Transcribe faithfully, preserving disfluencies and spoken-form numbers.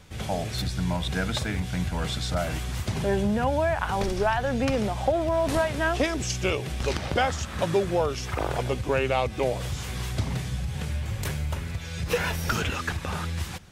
Pulse is the most devastating thing to our society. There's nowhere I would rather be in the whole world right now. Camp Stu, the best of the worst of the great outdoors. Good looking buck.